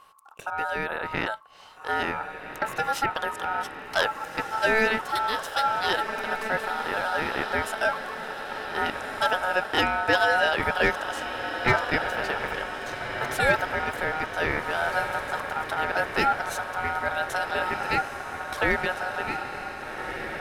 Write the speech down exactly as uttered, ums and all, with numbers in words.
Nu är det här. Ofta var kämpa nästan nu är det tio fingrar att förfingrar nu är det lösa upp. Men man hade börjat över utan utbildning för kämpa. Och så utan att för mitt öga att att att att att att att att att att att att att att att att att att att att att att att